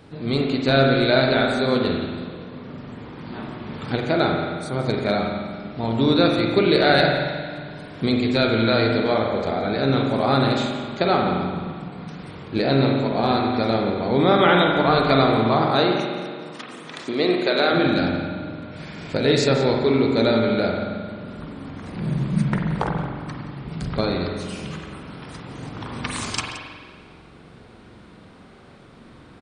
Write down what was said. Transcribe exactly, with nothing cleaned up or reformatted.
من كتاب الله عز وجل. الكلام، صفة الكلام موجودة في كل آية من كتاب الله تبارك وتعالى، لأن القرآن إيش؟ كلام الله، لأن القرآن كلام الله. وما معنى القرآن كلام الله؟ أي من كلام الله، فليس هو كل كلام الله. طيب،